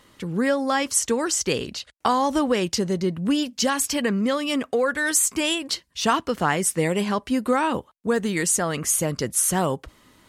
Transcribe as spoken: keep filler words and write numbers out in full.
real-life store stage, all the way to the did we just hit a million orders stage. Shopify's there to help you grow. Whether you're selling scented soap